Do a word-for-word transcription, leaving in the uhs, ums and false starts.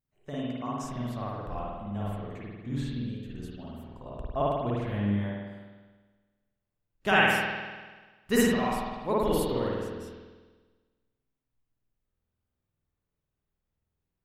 thank Oxfam Soccer Pod enough for introducing me to this wonderful club. Up with Tranmere. Guys, this is awesome. What cool story is this?